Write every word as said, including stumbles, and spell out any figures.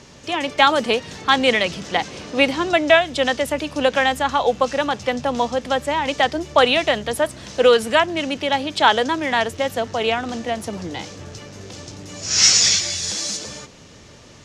आणि त्यामध्ये हा निर्णय घेतलाय। विधानमंडळ जनतेसाठी खुलं करण्याचा हा उपक्रम अत्यंत महत्त्वाचा आहे आणि त्यातून पर्यटन तसंच रोजगार निर्मितीलाही चालना मिळणार असल्याचं पर्यावरण मंत्र्यांचं म्हणणं आहे।